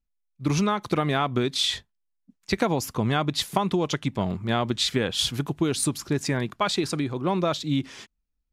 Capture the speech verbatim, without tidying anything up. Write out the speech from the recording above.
drużyna, która miała być ciekawostką, miała być fan to watch ekipą, miała być, wiesz, wykupujesz subskrypcję na League Passie i sobie ich oglądasz i